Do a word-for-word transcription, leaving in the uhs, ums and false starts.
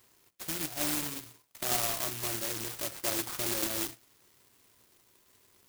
came home uh, on Monday, just left by Sunday night.